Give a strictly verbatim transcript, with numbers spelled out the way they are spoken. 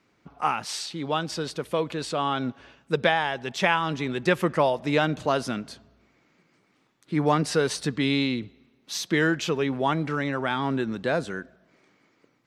us. He wants us to focus on the bad, the challenging, the difficult, the unpleasant. He wants us to be spiritually wandering around in the desert.